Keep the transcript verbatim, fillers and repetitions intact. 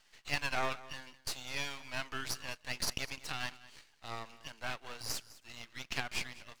handed out in, to you members at Thanksgiving time, um, and that was the recapturing of